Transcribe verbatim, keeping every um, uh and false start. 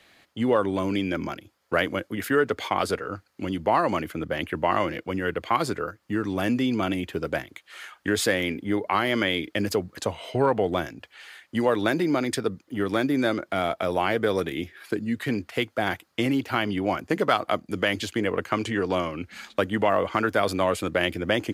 you are loaning them money, right? When, if you're a depositor, when you borrow money from the bank, you're borrowing it. When you're a depositor, you're lending money to the bank. You're saying, you, I am a, and it's a, it's a horrible lend. You are lending money to the, you're lending them uh, a liability that you can take back anytime you want. Think about uh, the bank just being able to come to your loan, like you borrow one hundred thousand dollars from the bank and the bank can